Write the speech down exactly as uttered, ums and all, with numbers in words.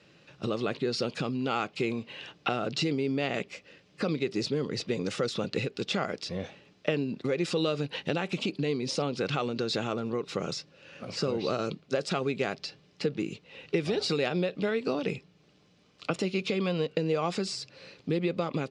A Love Like Yours Don't Come Knocking, uh, Jimmy Mack, Come and Get These Memories being the first one to hit the charts. Yeah. And Ready for Lovin', and I could keep naming songs that Holland Dozier Holland wrote for us. Of so uh, that's how we got to be. Eventually, I met Berry Gordy. I think he came in the, in the office maybe about my